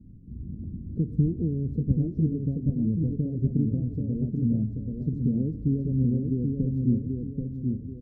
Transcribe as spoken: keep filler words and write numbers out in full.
Kad su se povlačili preko Albanije, postojale su tri pravca povlačenja srpske vojske, jedan je vodio teći